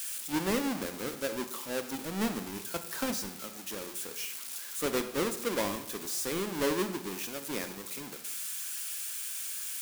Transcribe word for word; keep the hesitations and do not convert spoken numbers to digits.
You may remember that we called the anemone a cousin of the jellyfish, for they both belong to the same lowly division of the animal kingdom.